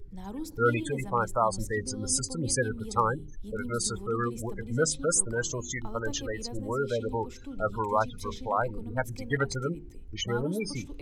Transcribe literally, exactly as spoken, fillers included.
There are only twenty-five thousand beds in the system, he said at the time, but if Miss This, the National Student Financial Aid Scheme, were available uh, for a right of reply, we'd be happy to give it to them.